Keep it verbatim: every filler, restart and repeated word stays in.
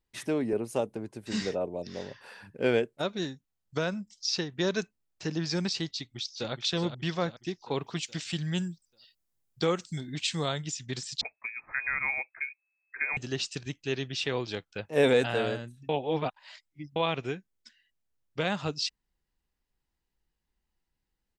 İşte o yarım saatte bütün filmleri armağanlama. Evet. Abi ben şey bir ara televizyona şey çıkmıştı. Akşamı bir vakti korkunç bir filmin dört mü üç mü hangisi birisi birleştirdikleri bir şey olacaktı. Evet, evet. Ee, o, o va- vardı. Ben ha-